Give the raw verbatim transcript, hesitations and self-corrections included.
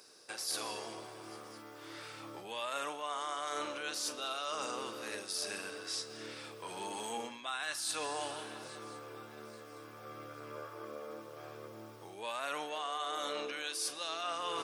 soul. What wondrous love is this, oh my soul. What wondrous love